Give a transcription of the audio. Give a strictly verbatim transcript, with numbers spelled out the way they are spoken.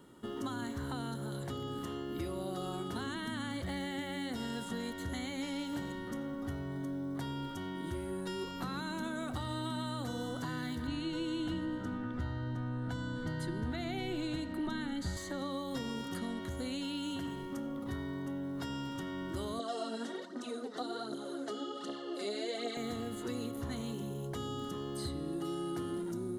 My heart, you're my everything. You are all I need to make my soul complete. Lord, you are everything to